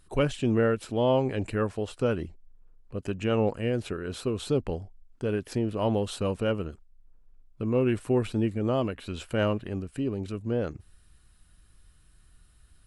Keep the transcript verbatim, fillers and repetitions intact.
The question merits long and careful study, but the general answer is so simple that it seems almost self-evident. The motive force in economics is found in the feelings of men.